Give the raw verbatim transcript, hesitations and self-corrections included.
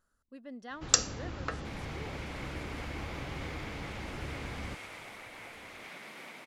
We've been down to the river since